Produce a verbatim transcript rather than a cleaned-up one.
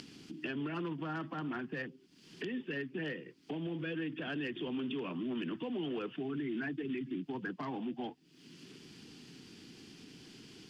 Emrano Papa, I said, it's a woman very Chinese woman, you are woman, come on, we're for the United Nations for the power.